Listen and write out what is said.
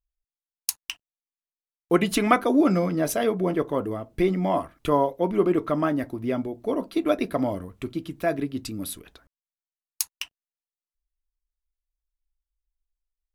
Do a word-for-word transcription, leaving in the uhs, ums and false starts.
Odiochieng' ma kawuono Nyasaye obuonjo kodwa, piny mor, to obiro bedo kama nyaka odhiambo. Koro kidwa dhi kamoro to kik ithagri gi ting'o sweta.